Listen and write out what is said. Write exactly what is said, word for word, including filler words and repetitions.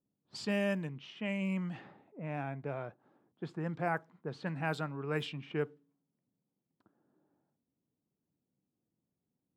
sin and shame and uh, just the impact that sin has on relationship.